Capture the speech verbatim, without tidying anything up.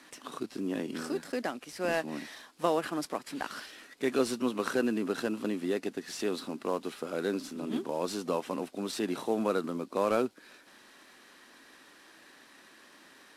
Goed en jy? Goed, goed, dankie. So, waaroor gaan ons praat vandag? Kijk, as het ons begin in die begin van die week het ek gesê ons gaan praat oor verhoudings en dan die basis daarvan, of kom ons sê die gom wat dit by mekaar hou.